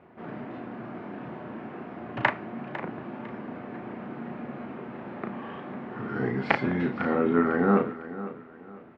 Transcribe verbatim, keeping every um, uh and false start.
You can see it powers everything up.